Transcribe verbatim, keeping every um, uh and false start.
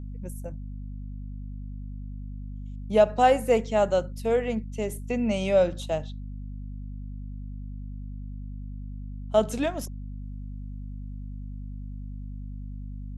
Mısın? Yapay zekada Turing testi neyi ölçer? Hatırlıyor musun?